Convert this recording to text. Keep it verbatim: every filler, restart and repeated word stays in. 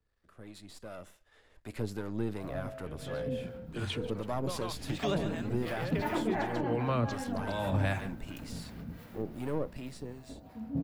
crazy stuff because they're living after the flesh. But the Bible says to live after the spirit, life and peace. You know what peace is?